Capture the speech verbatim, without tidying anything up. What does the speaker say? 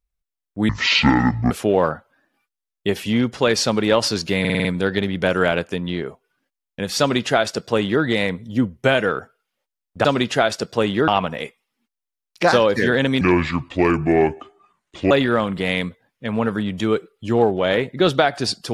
We've said it before. If you play somebody else's game, they're going to be better at it than you. And if somebody tries to play your game, you better. Somebody tries to play your dominate. God so if your enemy knows your playbook, play your own game, and whenever you do it your way, it goes back to, to